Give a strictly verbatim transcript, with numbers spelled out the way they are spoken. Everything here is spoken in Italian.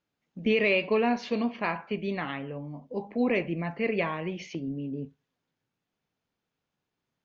Di regola sono fatti di nylon oppure di materiali simili.